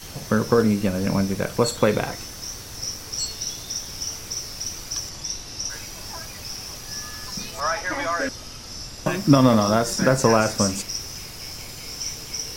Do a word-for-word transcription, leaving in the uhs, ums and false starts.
We're recording again. I didn't want to do that. Let's play back. All right, here we are. No, no, no. That's that's the last one.